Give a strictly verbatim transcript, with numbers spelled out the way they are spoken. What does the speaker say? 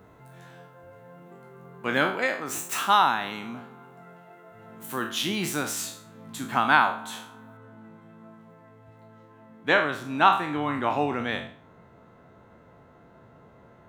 But it was time for Jesus to come out. There was nothing going to hold him in.